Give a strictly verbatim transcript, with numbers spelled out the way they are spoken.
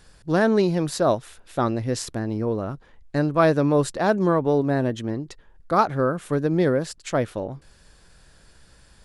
Lanley himself found the Hispaniola, and by the most admirable management got her for the merest trifle.